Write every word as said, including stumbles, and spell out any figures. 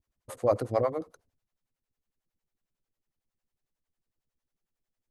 في وقت فراغك؟